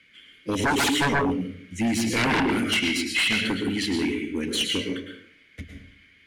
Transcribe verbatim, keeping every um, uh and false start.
Although strong, these aerial batteries shattered easily when struck.